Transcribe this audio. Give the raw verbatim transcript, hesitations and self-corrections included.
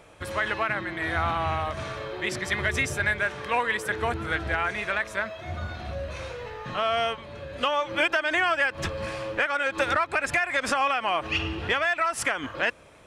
palju paremini ja viskasime ka sisse nendelt loogilistelt kohtadelt ja nii ta läks, jah? No ütleme niimoodi, et ega nüüd Rakveres kergem saa olema ja veel raskem, et